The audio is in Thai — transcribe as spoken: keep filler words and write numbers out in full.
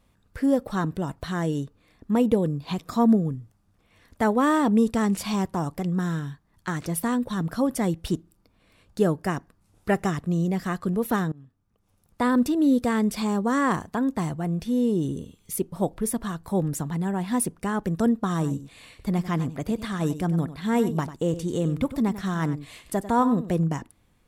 เพื่อความปลอดภัยไม่โดนแฮ็กข้อมูลแต่ว่ามีการแชร์ต่อกันมาอาจจะสร้างความเข้าใจผิดเกี่ยวกับประกาศนี้นะคะคุณผู้ฟังตามที่มีการแชร์ว่าตั้งแต่วันที่สิบหกพฤษภาคมสองพันห้าร้อยห้าสิบเก้าเป็นต้นไปธนาคารแห่งประเทศไทยกำหนดให้บัตร เอ ที เอ็ม ทุกธนาคารจะต้องเป็นแบบ